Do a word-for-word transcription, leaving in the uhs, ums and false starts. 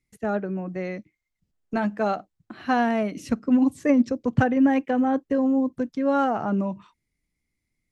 してあるので、なんか、はい、食物繊維ちょっと足りないかなって思うときは、あの、